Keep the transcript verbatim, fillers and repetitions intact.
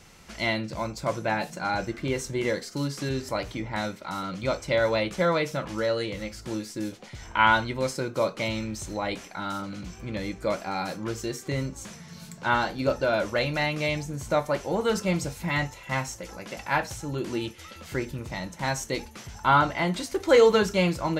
And on top of that, uh, the P S Vita exclusives, like you have, um, you got Tearaway. Tearaway's not really an exclusive. Um, you've also got games like, um, you know, you've got uh, Resistance. Uh, you got the Rayman games and stuff. Like, all those games are fantastic. Like, they're absolutely freaking fantastic. Um, and just to play all those games on the